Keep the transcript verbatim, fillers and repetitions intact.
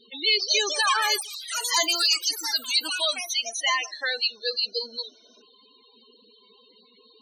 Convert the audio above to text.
miss you guys. Anyway, this is a beautiful zigzag curly really balloon.